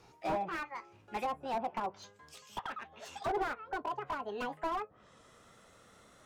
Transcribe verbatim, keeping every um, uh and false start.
Cantava. É, mas é assim, é o recalque. Vamos lá, complete a frase. Na escola...